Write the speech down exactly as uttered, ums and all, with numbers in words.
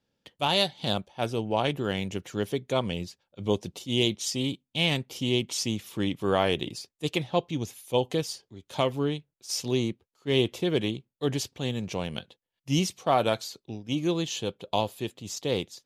Via Hemp has a wide range of terrific gummies of both the T H C and T H C-free varieties. They can help you with focus, recovery, sleep, creativity, or just plain enjoyment. These products legally ship to all fifty states